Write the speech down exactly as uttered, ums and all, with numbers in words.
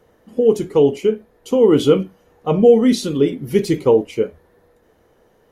horticulture, tourism and more recently viticulture.